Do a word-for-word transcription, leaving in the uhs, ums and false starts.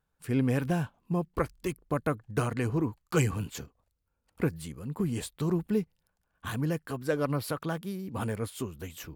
Film हेर्दा म प्रत्येक पटक डरले हुरुक्कै हुन्छु र जीवनको यस्तो रूपले हामीलाई कब्जा गर्न सक्ला कि भनेर सोच्दैछु।